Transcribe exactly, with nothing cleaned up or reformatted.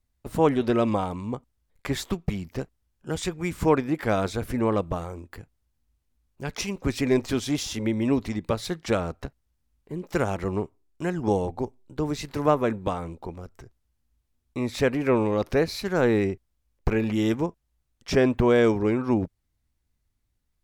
foglio della mamma, che stupita la seguì fuori di casa fino alla banca. A cinque silenziosissimi minuti di passeggiata entrarono nel luogo dove si trovava il bancomat. Inserirono la tessera e prelievo cento euro in rupee.